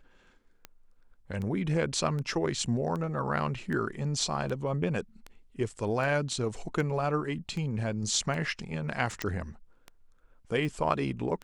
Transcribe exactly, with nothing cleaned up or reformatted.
And we'd had some choice mornin' around here inside of a minute if the lads of Hook and Ladder eighteen hadn't smashed in after him. They thought he'd look